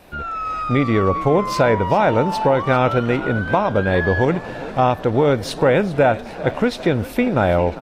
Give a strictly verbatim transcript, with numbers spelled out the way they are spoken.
Media reports say the violence broke out in the Inbaba neighbourhood after word spread that a Christian female